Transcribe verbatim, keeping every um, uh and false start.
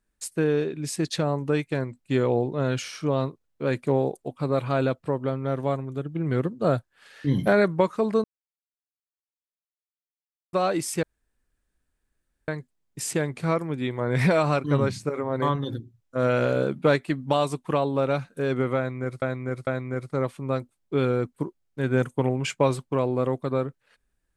İşte lise çağındayken ki ol, e, şu an belki o o kadar hala problemler var mıdır bilmiyorum da. Hı. Yani bakıldığında daha isyan, isyankar mı diyeyim hani Hı. arkadaşlarım hani Anladım. e, belki bazı kurallara ebeveynler ebeveynler, ebeveynleri tarafından e, kur, neden konulmuş bazı kurallara o kadar